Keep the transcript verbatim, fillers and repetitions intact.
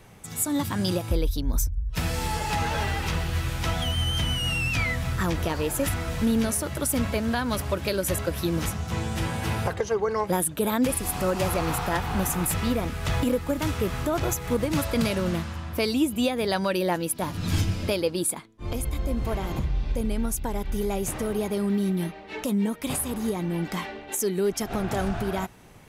son la familia que elegimos. Aunque a veces ni nosotros entendamos por qué los escogimos. ¿A qué soy bueno? Las grandes historias de amistad nos inspiran y recuerdan que todos podemos tener una. ¡Feliz Día del Amor y la Amistad! Televisa. Esta temporada tenemos para ti la historia de un niño que no crecería nunca. Su lucha contra un pirata.